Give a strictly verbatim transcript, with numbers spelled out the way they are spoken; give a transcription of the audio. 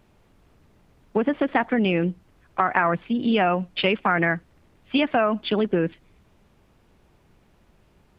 With us this afternoon are our C E O, Jay Farner, C F O, Julie Booth,